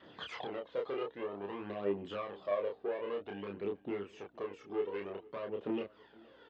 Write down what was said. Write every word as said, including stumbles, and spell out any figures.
Kichkinakta kölekleriň maýynjar hal ahwalına dillendirip gözi çykkan şu gözgynanyk babatyny